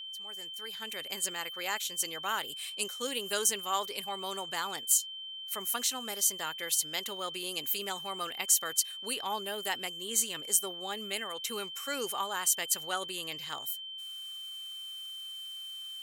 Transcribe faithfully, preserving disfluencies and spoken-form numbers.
It's more than three hundred enzymatic reactions in your body, including those involved in hormonal balance. From functional medicine doctors to mental well-being and female hormone experts, we all know that magnesium is the one mineral to improve all aspects of well-being and health.